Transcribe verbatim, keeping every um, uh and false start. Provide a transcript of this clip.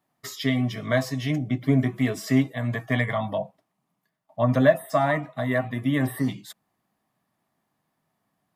exchange messaging between the P L C and the Telegram bot. On the left side, I have the V N C.